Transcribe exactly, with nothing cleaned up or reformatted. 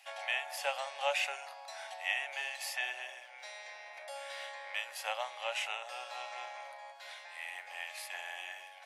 Мен саған ғашық емесем, мен саған ғашық емесем.